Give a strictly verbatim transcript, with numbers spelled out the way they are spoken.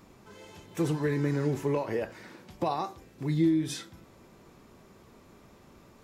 doesn't really mean an awful lot here, but we use